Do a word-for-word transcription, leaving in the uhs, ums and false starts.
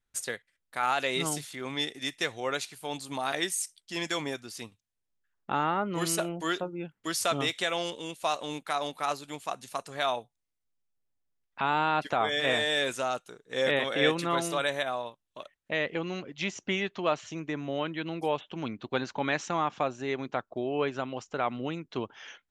Buster. Cara, esse Não. filme de terror acho que foi um dos mais que me deu medo, assim. Ah, não, Por, sa- não por, sabia. por saber Ah, que era um, um, fa- um, ca- um caso de um fato, de fato real. Ah, Tipo, tá. É. é, exato. É, É, co- é eu tipo, a não. história é real. É, eu não. De espírito assim, demônio, eu não gosto muito. Quando eles começam a fazer muita coisa, a mostrar muito.